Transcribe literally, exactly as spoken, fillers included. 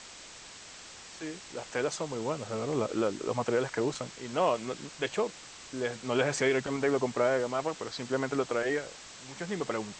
Sí, las telas son muy buenas, de verdad, la- la- los materiales que usan. Y no, no- de hecho, les- no les decía directamente que lo compraba de Gamarra, pero simplemente lo traía. Muchos ni me preguntaban.